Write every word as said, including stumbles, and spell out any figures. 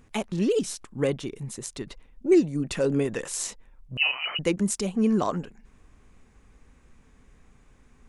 At least, Reggie insisted. Will you tell me this? They've been staying in London.